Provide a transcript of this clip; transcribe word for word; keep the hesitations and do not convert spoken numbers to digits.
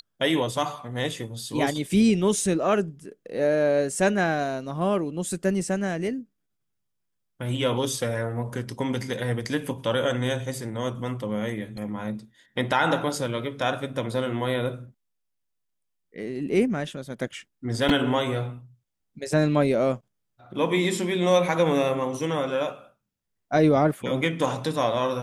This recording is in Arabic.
ايوه صح ماشي، بس يعني بص. في نص الارض آه، سنة نهار ونص التاني سنة ليل. ما هي بص، هي ممكن تكون بتل... هي بتلف بطريقه ان هي تحس ان هو تبان طبيعيه، فاهم؟ عادي. انت عندك مثلا لو جبت، عارف انت ميزان الميه ده؟ الايه؟ معلش ما سمعتكش. ميزان الميه ميزان المية، اه. اللي هو بيقيسوا بيه ان هو الحاجه م- موزونه ولا لا. ايوه عارفه، لو اه. جبته وحطيته على الارض